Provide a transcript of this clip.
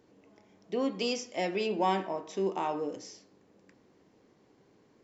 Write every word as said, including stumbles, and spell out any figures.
do this every one or two hours